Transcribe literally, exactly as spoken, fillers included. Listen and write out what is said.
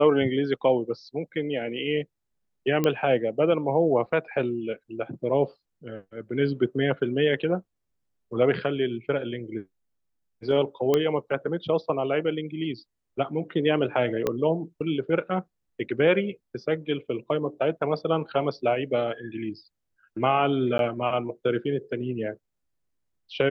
الدوري الانجليزي قوي، بس ممكن يعني ايه يعمل حاجه بدل ما هو فاتح ال- الاحتراف آه، بنسبه مية في المية كده. وده بيخلي الفرق الانجليزيه القويه ما بتعتمدش اصلا على اللعيبه الانجليز. لا، ممكن يعمل حاجه يقول لهم كل فرقه اجباري تسجل في القائمه بتاعتها مثلا خمس لعيبه انجليز مع ال- مع المحترفين التانيين يعني. شايف